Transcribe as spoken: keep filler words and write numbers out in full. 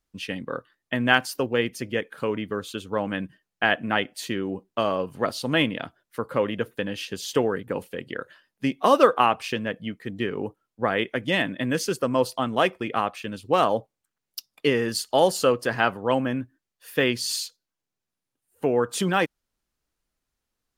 chamber. And that's the way to get Cody versus Roman at night two of WrestleMania, for Cody to finish his story, go figure. The other option that you could do, right, again, and this is the most unlikely option as well, is also to have Roman face for two nights